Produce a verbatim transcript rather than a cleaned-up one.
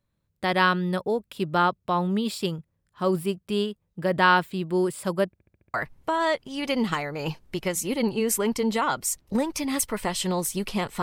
ꯇꯔꯥꯝꯅ ꯑꯣꯛꯈꯤꯕ ꯄꯥꯎꯃꯤꯁꯤꯡ ꯍꯧꯖꯤꯛꯇꯤ ꯒꯗꯥꯐꯤꯕꯨ ꯁꯧꯒꯠ But you didn't hire me because you didn't use LinkedIn Jobs. LinkedIn has professionals you can't find.